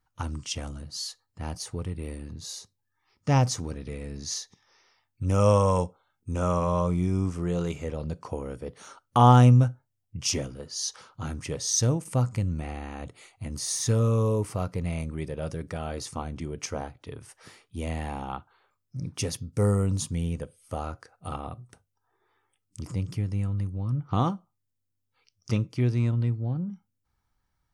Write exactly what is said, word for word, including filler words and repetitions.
I'm jealous. That's what it is. That's what it is. No, no, you've really hit on the core of it. I'm jealous. I'm just so fucking mad and so fucking angry that other guys find you attractive. Yeah, it just burns me the fuck up. You think you're the only one, huh? Think you're the only one?